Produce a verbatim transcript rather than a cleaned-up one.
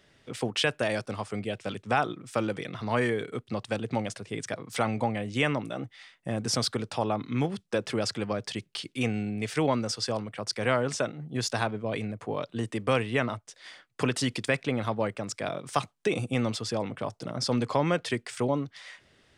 fortsätta är ju att den har fungerat väldigt väl för Löfven. Han har ju uppnått väldigt många strategiska framgångar genom den. Det som skulle tala mot det tror jag skulle vara ett tryck inifrån den socialdemokratiska rörelsen. Just det här vi var inne på lite i början, att politikutvecklingen har varit ganska fattig inom Socialdemokraterna. Så om det kommer tryck från